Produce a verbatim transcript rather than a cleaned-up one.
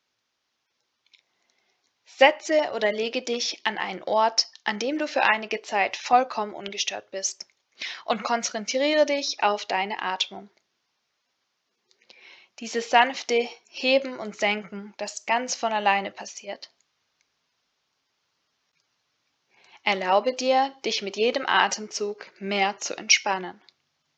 Setze oder lege dich an einen Ort, an dem du für einige Zeit vollkommen ungestört bist, und konzentriere dich auf deine Atmung. Dieses sanfte Heben und Senken, das ganz von alleine passiert. Erlaube dir, dich mit jedem Atemzug mehr zu entspannen.